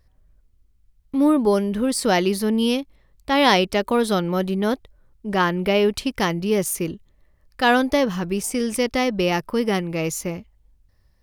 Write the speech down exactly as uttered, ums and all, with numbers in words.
মোৰ বন্ধুৰ ছোৱালীজনীয়ে তাইৰ আইতাকৰ জন্মদিনত গান গাই উঠি কান্দি আছিল কাৰণ তাই ভাবিছিল যে তাই বেয়াকৈ গান গাইছে।